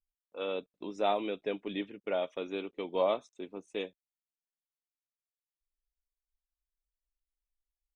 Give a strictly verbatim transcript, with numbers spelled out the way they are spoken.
ah, usar o meu tempo livre para fazer o que eu gosto. E você?